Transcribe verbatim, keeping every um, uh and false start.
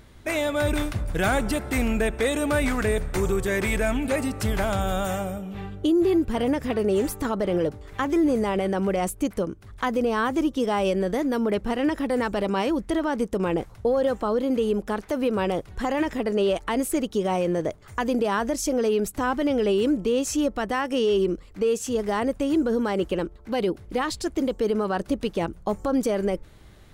േവരു രാജ്യത്തിന്റെ പെരുമയുടെ പുതുചരിതം രചിച്ചിടാം. ഇന്ത്യൻ ഭരണഘടനയും സ്ഥാപനങ്ങളും, അതിൽ നിന്നാണ് നമ്മുടെ അസ്തിത്വം. അതിനെ ആദരിക്കുക എന്നത് നമ്മുടെ ഭരണഘടനാപരമായ ഉത്തരവാദിത്വമാണ്. ഓരോ പൗരന്റെയും കർത്തവ്യമാണ് ഭരണഘടനയെ അനുസരിക്കുക എന്നത്. അതിന്റെ ആദർശങ്ങളെയും സ്ഥാപനങ്ങളെയും ദേശീയ പതാകയെയും ദേശീയ ഗാനത്തെയും ബഹുമാനിക്കണം. വരൂ, രാഷ്ട്രത്തിന്റെ പെരുമ വർദ്ധിപ്പിക്കാം. ഒപ്പം ചേർന്ന്